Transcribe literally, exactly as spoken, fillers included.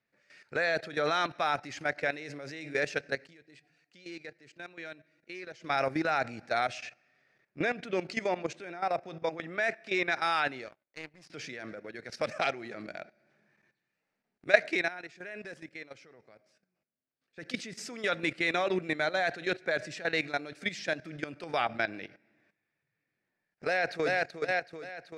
Lehet, hogy a lámpát is meg kell nézni, az égő esetleg kijött és kiégett, és nem olyan éles már a világítás. Nem tudom, ki van most olyan állapotban, hogy meg kéne állnia. Én biztos ilyenben vagyok, ezt hadd áruljam el. Meg kéne állni, és rendezni kéne a sorokat. És egy kicsit szunnyadni kéne, aludni, mert lehet, hogy öt perc is elég lenne, hogy frissen tudjon tovább menni. Lehet, hogy, lehet, hogy, lehet, hogy, lehet, hogy